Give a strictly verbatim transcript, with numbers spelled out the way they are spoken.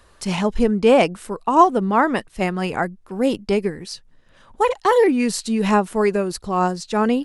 to help him dig, for all the Marmot family are great diggers. What other use do you have for those claws, Johnny?